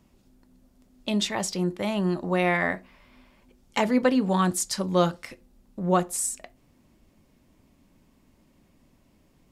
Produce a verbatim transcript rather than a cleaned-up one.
interesting thing where everybody wants to look what's